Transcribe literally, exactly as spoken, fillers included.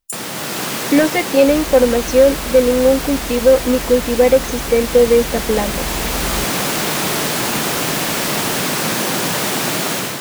No se tiene información de ningún cultivo ni cultivar existente de esta planta.